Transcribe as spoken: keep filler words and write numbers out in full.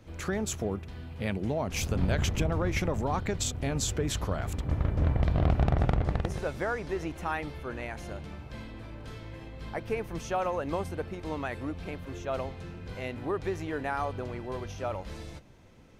transport, and launch the next generation of rockets and spacecraft. This is a very busy time for NASA. I came from Shuttle, and most of the people in my group came from Shuttle, and we're busier now than we were with Shuttle.